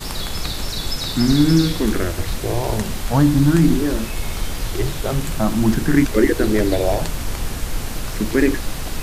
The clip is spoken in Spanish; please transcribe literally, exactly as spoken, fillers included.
Mmm, con razón. Oye, no diría. Es tan- mucho territorio también, ¿verdad? Súper